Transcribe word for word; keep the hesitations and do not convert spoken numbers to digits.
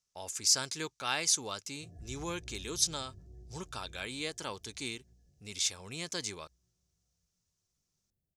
ऑफिसांतल्यो कांय सुवाती निवळ केल्योच ना म्हूण कागाळी येत रावतकीर निरशेवणी येता जिवाक.